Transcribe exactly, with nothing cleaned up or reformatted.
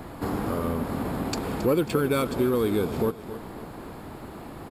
Uh, weather turned out to be really good.